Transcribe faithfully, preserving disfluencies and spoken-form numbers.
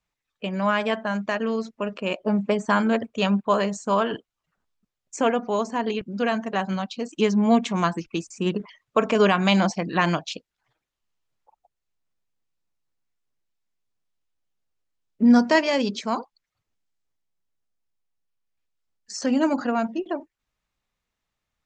que no haya tanta luz porque empezando el tiempo de sol solo puedo salir durante las noches y es mucho más difícil porque dura menos en la noche. ¿No te había dicho? Soy una mujer vampiro.